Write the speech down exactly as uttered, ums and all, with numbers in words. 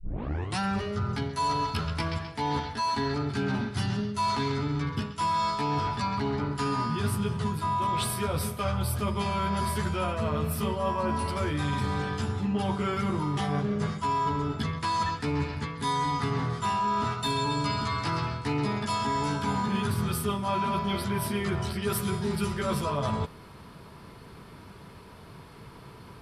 Если будет дождь, я останусь с тобой навсегда, целовать твои мокрые руки. Если самолет не взлетит, если будет гроза,